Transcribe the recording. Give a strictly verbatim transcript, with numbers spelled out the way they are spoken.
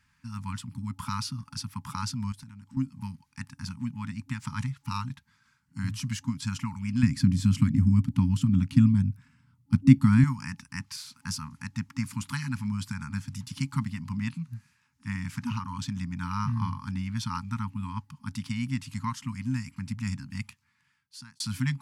er voldsomt gode i presset, altså få presset modstanderne ud, hvor, at, altså ud, hvor det ikke bliver farligt. farligt. Øh, typisk ud til at slå nogle indlæg, som de så slår ind i hovedet på Dawson eller Killman. Og det gør jo, at, at, altså, at det, det er frustrerende for modstanderne, fordi de kan ikke komme igennem på midten, øh, for der har du også en Leminar mm. og, og Neves og andre, der rydder op, og de kan ikke, de kan godt slå indlæg, men de bliver hittet væk. Så, så selvfølgelig en